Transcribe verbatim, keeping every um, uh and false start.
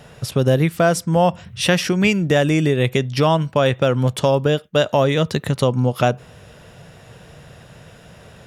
و در این فصل ما ششمین دلیلی را که جان پایپر مطابق به آیات کتاب مقدس